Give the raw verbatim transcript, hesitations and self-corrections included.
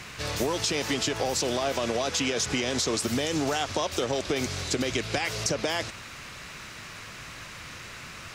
World Championship also live on Watch E S P N. So as the men wrap up, they're hoping to make it back to back.